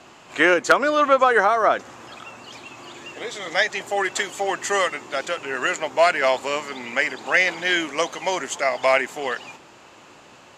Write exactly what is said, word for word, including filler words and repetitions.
Good. Tell me a little bit about your hot rod. This is a nineteen forty-two Ford truck that I took the original body off of and made a brand new locomotive style body for it.